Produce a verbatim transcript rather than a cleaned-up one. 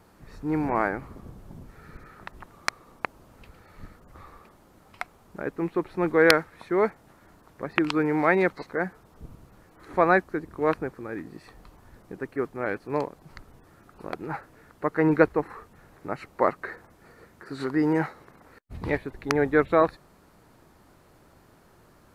Снимаю. На этом, собственно говоря, все. Спасибо за внимание. Пока. Фонарь, кстати, классные фонари здесь. Мне такие вот нравятся. Но ладно. Пока не готов наш парк, к сожалению. Я все-таки не удержался.